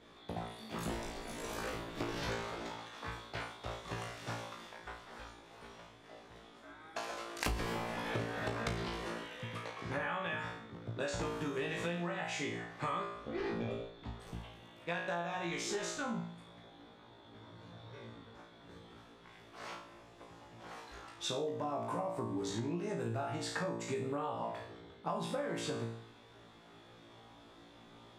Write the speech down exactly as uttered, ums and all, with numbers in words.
Now, now, let's don't do anything rash here, huh? Got that out of your system? So old Bob Crawford was livid about his coach getting robbed. I was very sympathetic.